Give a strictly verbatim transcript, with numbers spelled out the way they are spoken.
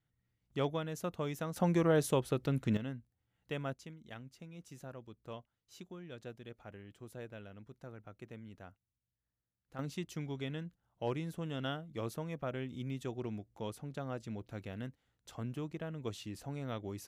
여관에서 더 이상 선교를 할 수 없었던 그녀는 때마침 양챙의 지사로부터 시골 여자들의 발을 조사해달라는 부탁을 받게 됩니다. 당시 중국에는 어린 소녀나 여성의 발을 인위적으로 묶어 성장하지 못하게 하는 전족이라는 것이 성행하고